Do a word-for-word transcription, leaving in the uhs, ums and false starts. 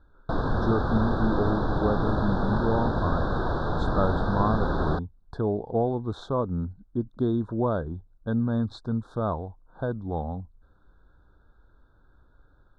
jerking the old weather even rawhide spasmodically, till all of a sudden it gave way, and Manston fell headlong.